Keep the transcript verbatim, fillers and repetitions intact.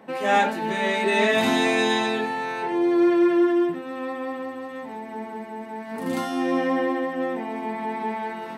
captivated.